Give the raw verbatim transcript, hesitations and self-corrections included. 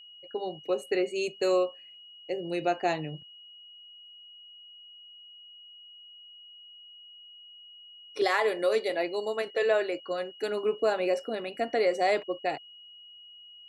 como un postrecito, es muy bacano. Claro, ¿no? Yo en algún momento lo hablé con, con un grupo de amigas, como a mí me encantaría esa época.